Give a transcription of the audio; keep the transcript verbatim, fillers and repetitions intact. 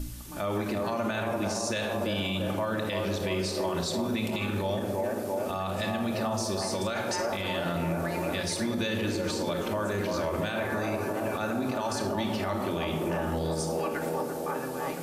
Uh, we can automatically set the hard edges based on a smoothing angle, uh, and then we can also select and yeah, smooth edges or select hard edges automatically. Uh, then we can also recalculate normals.